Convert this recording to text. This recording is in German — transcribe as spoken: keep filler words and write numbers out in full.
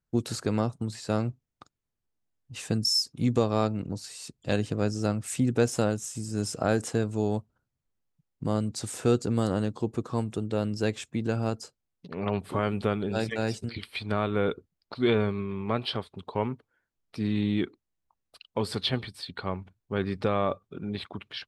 Gutes gemacht, muss ich sagen. Ich find's überragend, muss ich ehrlicherweise sagen. Viel besser als dieses alte, wo man zu viert immer in eine Gruppe kommt und dann sechs Spiele hat. Und vor allem dann in Drei gleichen. Sechzehntelfinale ähm, Mannschaften kommen, die aus der Champions League kamen, weil die da nicht gut gespielt